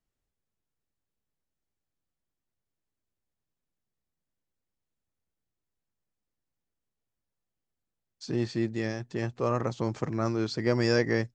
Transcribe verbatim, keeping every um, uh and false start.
Sí, sí, tienes, tienes toda la razón, Fernando. Yo sé que a medida que,